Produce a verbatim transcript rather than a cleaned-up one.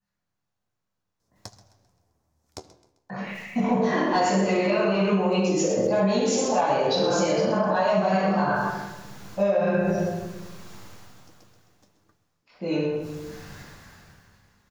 Ah, você vê, eu lembro muito isso. Pra mim, isso é praia. Tipo assim, eu tô na praia, vai andar. Ah, sim.